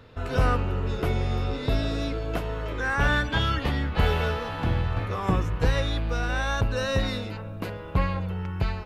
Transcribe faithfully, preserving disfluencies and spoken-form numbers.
Come to me, and I know you will, 'cause day by day